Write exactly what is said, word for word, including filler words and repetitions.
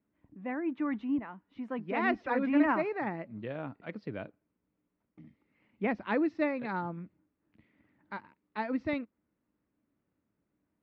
Very Georgina. She's like yes, I was going to say that. Yeah, I can see that. Yes, I was saying. Um, I, I was saying.